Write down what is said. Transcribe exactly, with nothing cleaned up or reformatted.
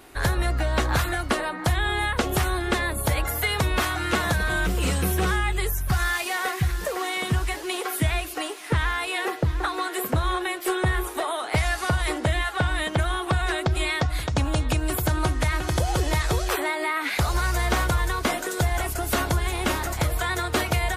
I'm your girl, I'm your girl, bella, donna, sexy mama. You start this fire, the way you look at me takes me higher. I want this moment to last forever and ever and over again. Give me, give me some of that, la, la, la. Tómame la mano que tú eres cosa buena. Esta noche quiero